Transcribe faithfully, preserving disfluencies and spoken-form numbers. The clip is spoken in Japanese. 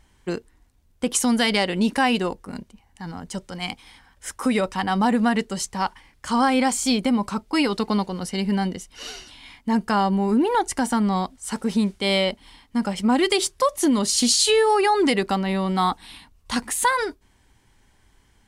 る的存在である二階堂くんっていう、あのちょっとねふくよかな丸々とした可愛らしいでもかっこいい男の子のセリフなんです。なんかもう海野千佳さんの作品ってなんかまるで一つの詩集を読んでるかのような、たくさん